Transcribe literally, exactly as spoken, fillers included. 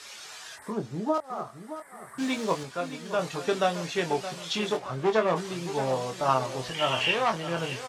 그럼 누가 누가 흘린 겁니까? 민주당 접견 당시에 뭐 구치소 관계자가 흘린 거다고 생각하세요? 아니면은